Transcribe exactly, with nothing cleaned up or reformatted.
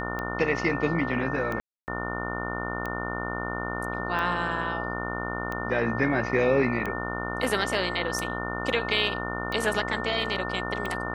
trescientos millones de dólares. Wow. Ya es demasiado dinero. Es demasiado dinero, sí. Creo que esa es la cantidad de dinero que termina